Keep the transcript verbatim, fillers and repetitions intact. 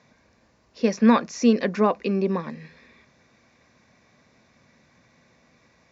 He has not seen a drop in demand.